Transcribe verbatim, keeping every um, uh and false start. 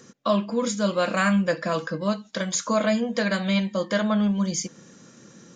El curs del barranc de Cal Cabot transcorre íntegrament pel terme municipal.